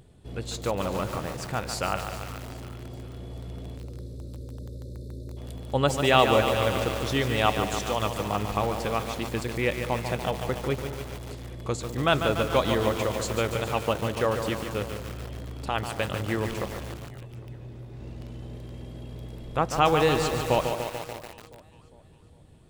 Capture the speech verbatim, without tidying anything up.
I just don't want to work on it. It's kind of sad. Unless they are working on it, which I presume they are, but just don't have the manpower to actually physically get content out quickly. Because remember, they've got Euro Truck, so they're going to have like the majority of the time spent on Euro Truck. That's how it is, but